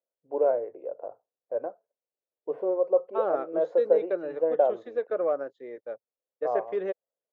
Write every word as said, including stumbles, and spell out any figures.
बुरा आइडिया था, है ना? उसमें मतलब कि हाँ, उससे नहीं अननेसेसरी करना चाहिए, चीज़ें कुछ डाल उसी दी से थी। करवाना चाहिए था। जैसे हाँ, फिर है